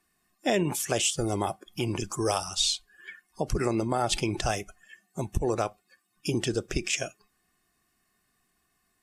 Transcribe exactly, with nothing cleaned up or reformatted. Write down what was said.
and flash them up into grass. I'll put it on the masking tape and pull it up into the picture.